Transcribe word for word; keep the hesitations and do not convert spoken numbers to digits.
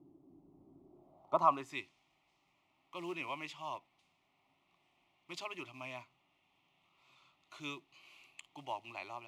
ก็ทำเลยสิก็รู้นี่ว่าไม่ชอบไม่ชอบแล้วอยู่ทำไมอะคือกูบอกมึงหลายรอบแล้ว